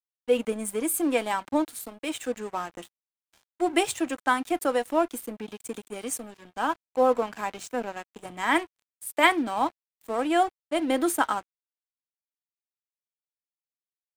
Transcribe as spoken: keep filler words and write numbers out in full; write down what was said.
ve denizleri simgeleyen Pontus'un beş çocuğu vardır. Bu beş çocuktan Keto ve Phorkys'in birliktelikleri sonucunda Gorgon kardeşler olarak bilinen Sthenno, Thorio ve Medusa adlı